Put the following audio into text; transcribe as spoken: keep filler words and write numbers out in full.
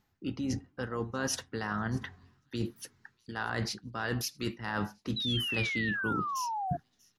It is a robust plant with large bulbs which have thicky fleshy roots.